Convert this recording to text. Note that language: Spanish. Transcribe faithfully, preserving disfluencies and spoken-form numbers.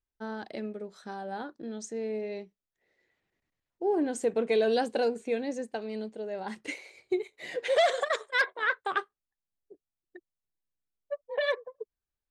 embrujada, no sé. Uh, no sé, porque lo de las traducciones es también otro debate.